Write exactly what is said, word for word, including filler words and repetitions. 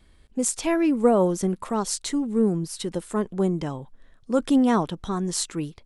Miss Terry rose and crossed two rooms to the front window, looking out upon the street.